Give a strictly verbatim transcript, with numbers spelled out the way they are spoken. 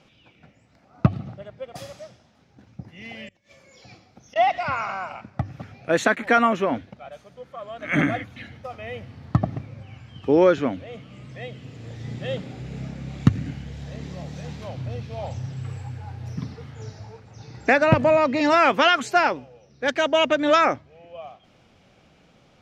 Pega, pega, pega, pega. Isso. Chega! Vai deixar quicar não, João. Cara, é o que eu tô falando, é trabalho físico também. Boa, João. Vem, vem, vem. Vem, João, vem, João, vem, João. Pega a bola alguém lá, vai lá, Gustavo. Pega aquela bola pra mim lá.